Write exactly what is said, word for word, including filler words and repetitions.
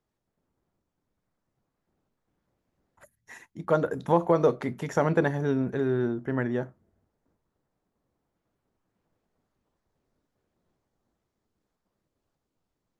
¿Y cuando, vos cuando, qué, qué examen tenés el, el primer día?